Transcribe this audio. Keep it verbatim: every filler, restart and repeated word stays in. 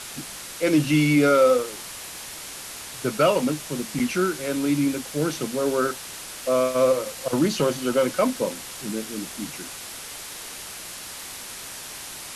energy uh, development for the future and leading the course of where we're, uh, our resources are going to come from in the, in the future.